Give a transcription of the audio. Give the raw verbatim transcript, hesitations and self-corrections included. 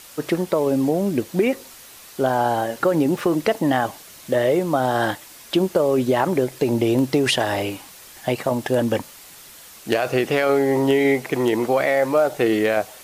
Chúng tôi muốn được biết là có những phương cách nào để mà chúng tôi giảm được tiền điện tiêu xài hay không thưa anh Bình? Dạ thì theo như kinh nghiệm của em á, thì